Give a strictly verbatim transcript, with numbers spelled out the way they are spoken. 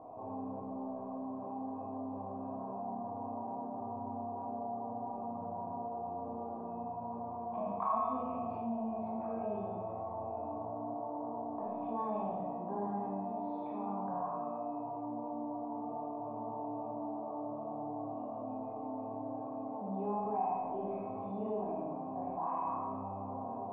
And as you continue to breathe, the flame burns stronger. And your breath is fueling the fire.